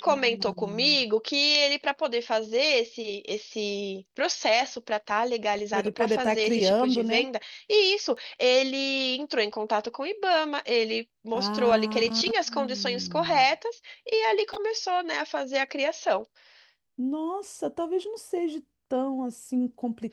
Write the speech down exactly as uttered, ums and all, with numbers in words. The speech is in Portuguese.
comentou comigo que ele, para poder fazer esse, esse processo, para estar tá legalizado, para fazer tá esse criando, tipo de né? venda, e isso, ele entrou em contato com o IBAMA, ele mostrou ah, ali que ele tinha as condições corretas, e ali começou, né, a fazer a criação. Nossa, talvez não seja tão assim complicado.